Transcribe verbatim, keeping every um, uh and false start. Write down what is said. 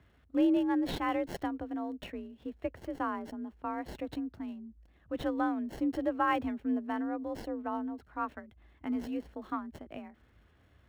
Leaning on the shattered stump of an old tree, he fixed his eyes on the far-stretching plain, which alone seemed to divide him from the venerable Sir Ronald Crawford and his youthful haunts at Ayr.